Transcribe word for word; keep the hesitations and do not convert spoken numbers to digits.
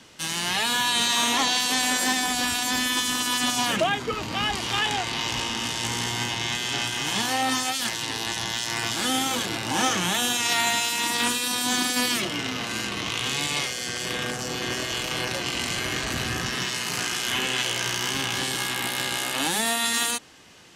Banjo, fire, fire!